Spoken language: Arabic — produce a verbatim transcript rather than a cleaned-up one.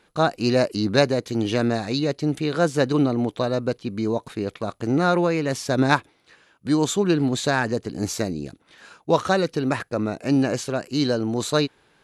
إلى إبادة جماعية في غزة دون المطالبة بوقف إطلاق النار وإلى السماح بوصول المساعدة الإنسانية. وقالت المحكمة إن إسرائيل المسيطرة